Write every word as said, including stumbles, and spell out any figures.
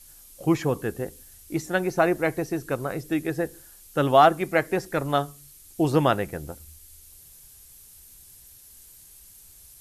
खुश होते थे। इस तरह की सारी प्रैक्टिसेस करना, इस तरीके से तलवार की प्रैक्टिस करना उस ज़माने के अंदर